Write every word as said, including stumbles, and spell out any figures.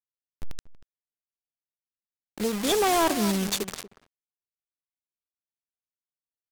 Любимый армейчик.